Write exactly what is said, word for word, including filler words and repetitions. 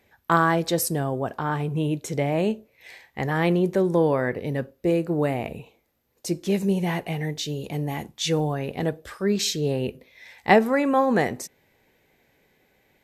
I just know what I need today, and I need the Lord in a big way to give me that energy and that joy and appreciate every moment.